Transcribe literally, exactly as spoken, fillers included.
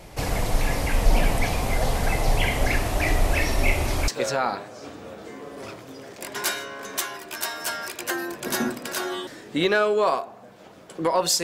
Guitar. You know what? But obviously